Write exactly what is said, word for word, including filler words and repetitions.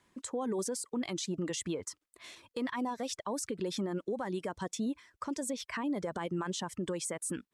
torloses Unentschieden gespielt. In einer recht ausgeglichenen Oberligapartie konnte sich keine der beiden Mannschaften durchsetzen.